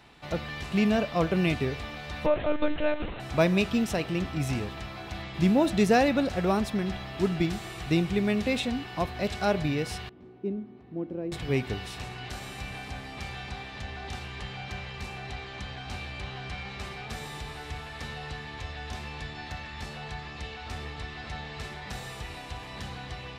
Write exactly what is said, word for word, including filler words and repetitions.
a cleaner alternative for urban travel by making cycling easier. The most desirable advancement would be the implementation of H R B S in motorized vehicles.